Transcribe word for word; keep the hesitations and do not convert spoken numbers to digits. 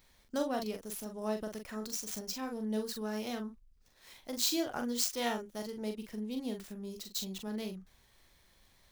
Nobody at the Savoy but the Countess de Santiago knows who I am, and she'll understand that it may be convenient for me to change my name.